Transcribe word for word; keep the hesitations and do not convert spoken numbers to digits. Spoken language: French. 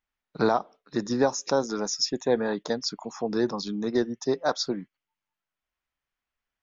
Là, les diverses classes de la société américaine se confondaient dans une égalité absolue.